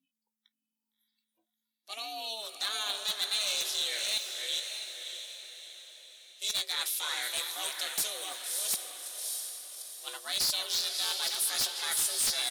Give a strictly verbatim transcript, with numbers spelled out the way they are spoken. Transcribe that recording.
But old Don Lemonade here, Henry, he done got fired and broke the tooth. Wanna race your shit down like Professor Black Fruit said.